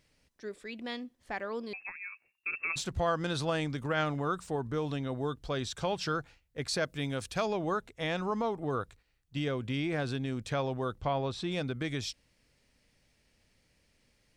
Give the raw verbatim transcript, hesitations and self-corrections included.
Drew Friedman, Federal News. The department is laying the groundwork for building a workplace culture accepting of telework and remote work. D O D has a new telework policy, and the biggest